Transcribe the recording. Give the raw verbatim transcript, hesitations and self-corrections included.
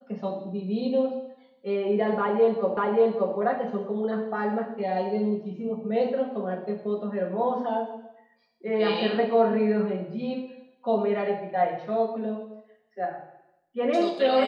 que son divinos, eh, ir al Valle del, Valle del Cocora, que son como unas palmas que hay de muchísimos metros, tomarte fotos hermosas, eh, hacer Ok. recorridos en jeep, comer arepita de choclo, o sea, tienes Choclo peor